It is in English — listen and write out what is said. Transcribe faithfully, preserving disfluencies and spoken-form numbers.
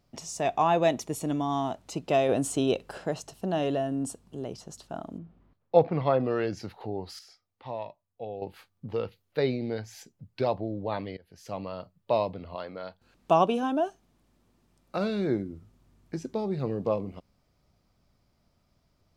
So I went to the cinema to go and see Christopher Nolan's latest film. Oppenheimer is, of course, part of the famous double whammy of the summer, Barbenheimer. Barbieheimer? Oh, is it Barbieheimer or Barbenheimer?